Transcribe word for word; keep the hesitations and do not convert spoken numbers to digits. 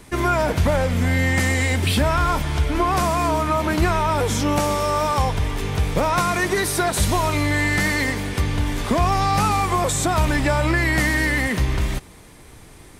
Είμαι παιδί πια, μόνο μοιάζω. Άργησες πολύ, κόβω σαν γυαλί.